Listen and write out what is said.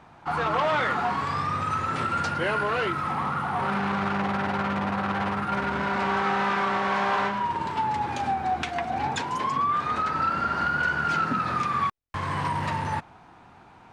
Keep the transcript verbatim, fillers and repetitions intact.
It's a horn. Damn right.